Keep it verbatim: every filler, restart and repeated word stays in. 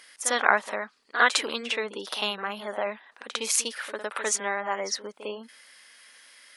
Said Arthur, Not to injure thee came I hither, but to seek for the prisoner that is with thee.